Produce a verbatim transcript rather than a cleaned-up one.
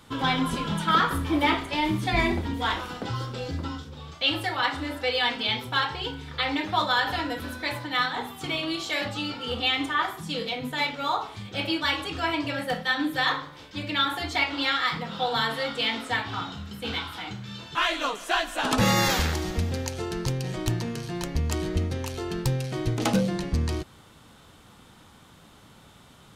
One, two, toss, connect, and turn. One. Thanks for watching this video on Dance Poppy. I'm Nicole Lazo and this is Chris Pinales. Today we showed you the hand toss to inside roll. If you'd like to, go ahead and give us a thumbs up. You can also check me out at nicole lazo dance dot com. See you next time. I know salsa!